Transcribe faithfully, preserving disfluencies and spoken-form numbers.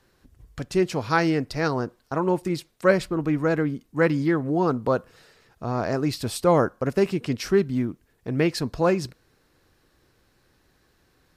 potential high-end talent. I don't know if these freshmen will be ready, ready year one, but uh, at least to start. But if they can contribute and make some plays,